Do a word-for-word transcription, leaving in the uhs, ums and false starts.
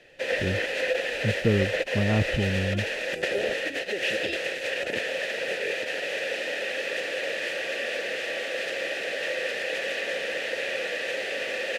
instead of my actual name.